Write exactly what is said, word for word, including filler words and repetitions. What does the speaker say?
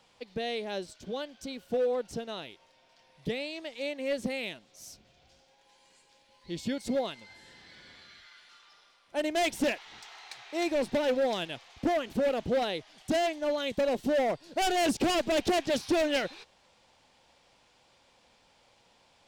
Bay has twenty-four tonight. Game in his hands. He shoots one. And he makes it. Eagles by one. point four to play. Dang the length of the floor. It is caught by Kentish Junior